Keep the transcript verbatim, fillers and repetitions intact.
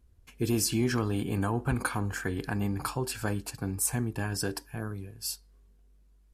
It is usually in open country and in cultivated and semi-desert areas.